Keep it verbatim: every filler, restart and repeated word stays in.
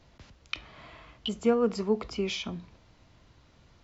сделать звук тише